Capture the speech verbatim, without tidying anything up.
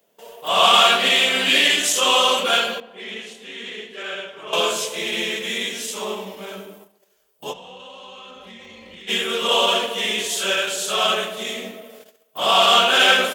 ανηλύσομεν πίστη και προσκυνήσομεν, ότι ευδοκίσες αρκεί